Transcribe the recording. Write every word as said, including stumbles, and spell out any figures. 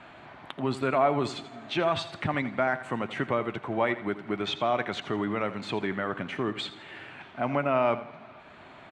was that I was just coming back from a trip over to Kuwait with, with the Spartacus crew. We went over and saw the American troops. And when a